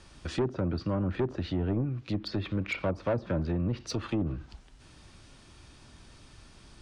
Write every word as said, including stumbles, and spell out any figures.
vierzehn- bis neunundvierzig-Jährigen gibt sich mit Schwarz-Weiß-Fernsehen nicht zufrieden.